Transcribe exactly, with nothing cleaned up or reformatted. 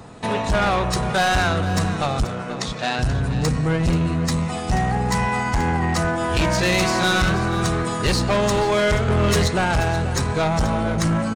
We talked about what harvest time would bring. He'd say, son, this whole world is like a garden.